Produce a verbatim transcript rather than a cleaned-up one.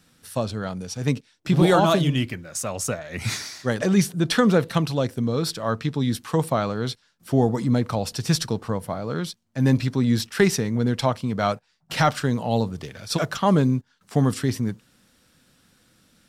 fuzz around this. I think people we are often, not unique in this, I'll say. Right. At least the terms I've come to like the most are people use profilers for what you might call statistical profilers, and then people use tracing when they're talking about capturing all of the data. So a common form of tracing that